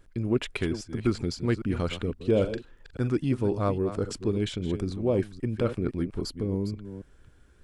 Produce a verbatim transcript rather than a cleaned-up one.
in which case the business might be hushed up yet, and the evil hour of explanation with his wife indefinitely postponed.